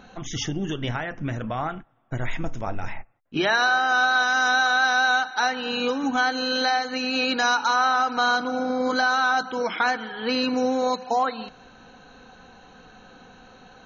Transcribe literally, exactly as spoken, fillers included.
हमसे शुरू जो निहायत मेहरबान रहमत वाला है। या अय्युहल्लज़ीना आमनू ला तुहर्रिमू